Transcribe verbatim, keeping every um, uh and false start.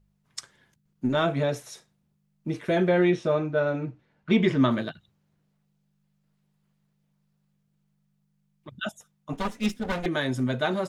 Na, wie heißt's? Nicht Cranberry, sondern Ribiselmarmelade. Und das, und das isst du dann gemeinsam, weil dann hast